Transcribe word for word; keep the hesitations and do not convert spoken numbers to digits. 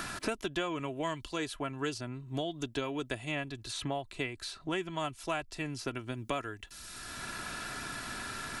Set the dough in a warm place when risen. Mold the dough with the hand into small cakes. Lay them on flat tins that have been buttered.